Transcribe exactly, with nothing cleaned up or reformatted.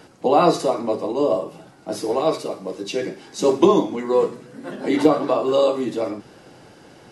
Well, I was talking about the love. I said, well, I was talking about the chicken. So boom, we wrote, are you talking about love? Or are you talking